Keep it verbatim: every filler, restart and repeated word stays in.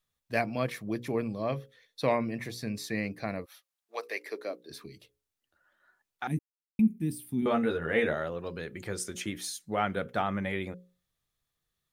that much with Jordan Love. So I'm interested in seeing kind of what they cook up this week. I think this flew under the radar a little bit because the Chiefs wound up dominating